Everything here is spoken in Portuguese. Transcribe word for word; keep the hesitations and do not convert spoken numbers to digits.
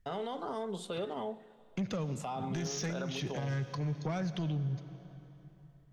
Não, não, não, não sou eu não. Então, Sabe, Decente, é, como quase todo